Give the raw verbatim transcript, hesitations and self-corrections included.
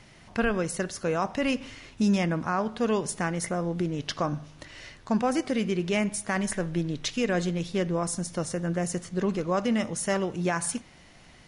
prvoj srpskoj operi i njenom autoru Stanislavu Biničkom. Kompozitor i dirigent Stanislav Binički rođen je hiljadu osamsto sedamdeset druge. godine u selu Jasik